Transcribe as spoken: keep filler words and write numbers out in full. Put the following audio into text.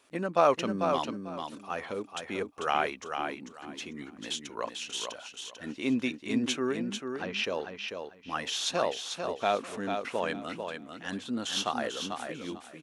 In about, In a, about month, a month, I hope to be a bride, bride, continued Mister Rochester, and in the interim, I shall, I shall myself look out for employment and an asylum for you